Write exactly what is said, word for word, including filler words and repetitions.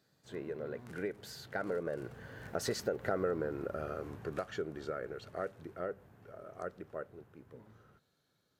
You know, like grips, cameramen, assistant cameramen, um, production designers, art, art, uh, art department people.